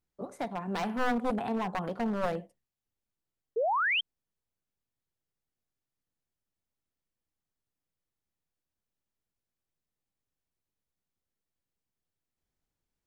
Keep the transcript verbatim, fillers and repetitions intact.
sẽ thoải mái hơn khi mà em làm quản lý con người.